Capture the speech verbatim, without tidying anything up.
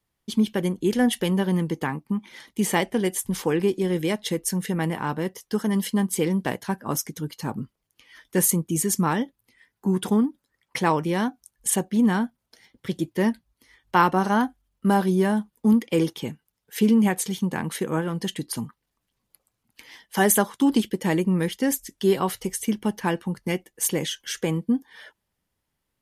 ich mich bei den edlen Spenderinnen bedanken, die seit der letzten Folge ihre Wertschätzung für meine Arbeit durch einen finanziellen Beitrag ausgedrückt haben. Das sind dieses Mal Gudrun, Claudia, Sabina, Brigitte, Barbara, Maria und Elke. Vielen herzlichen Dank für eure Unterstützung. Falls auch du dich beteiligen möchtest, geh auf textilportal punkt net slash spenden